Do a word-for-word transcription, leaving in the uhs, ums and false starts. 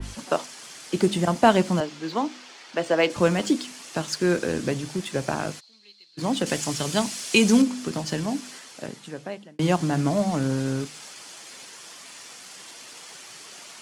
D'accord. Et que tu viens pas répondre à ce besoin, bah, ça va être problématique parce que, heu, bah, du coup, tu vas pas combler tes besoins, tu vas pas te sentir bien et donc potentiellement, heu, tu vas pas être la meilleure maman, heu